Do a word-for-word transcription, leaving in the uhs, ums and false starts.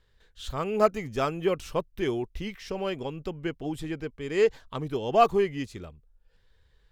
সাংঘাতিক যানজট সত্ত্বেও ঠিক সময়ে গন্তব্যে পৌঁছে যেতে পেরে আমি তো অবাক হয়ে গিয়েছিলাম!